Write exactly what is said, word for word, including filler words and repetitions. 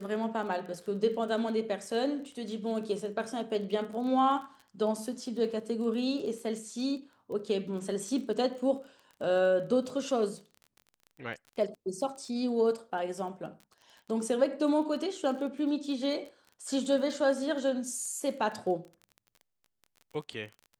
vraiment pas mal parce que dépendamment des personnes, tu te dis, bon, ok, cette personne, elle peut être bien pour moi dans ce type de catégorie et celle-ci, ok, bon, celle-ci peut-être pour euh, d'autres choses, Ouais. quelques sorties ou autres, par exemple. Donc, c'est vrai que de mon côté, je suis un peu plus mitigée. Si je devais choisir, je ne sais pas trop. Ok.